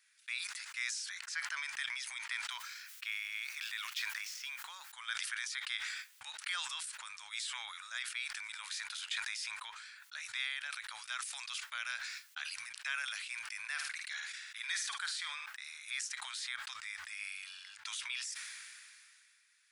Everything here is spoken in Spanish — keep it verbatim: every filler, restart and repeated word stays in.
Eight, que es exactamente el mismo intento que el del ochenta y cinco, con la diferencia que Bob Geldof, cuando hizo Live Aid en mil novecientos ochenta y cinco, la idea era recaudar fondos para alimentar a la gente en África. En esta ocasión, eh, este concierto de, del dos mil